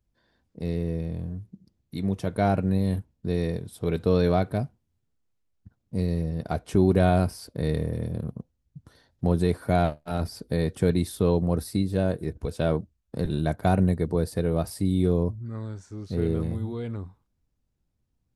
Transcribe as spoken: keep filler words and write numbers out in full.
eh, y mucha carne, de, sobre todo de vaca, eh, achuras, eh, mollejas, eh, chorizo, morcilla y después ya el- la carne que puede ser vacío. No, eso suena eh, muy bueno.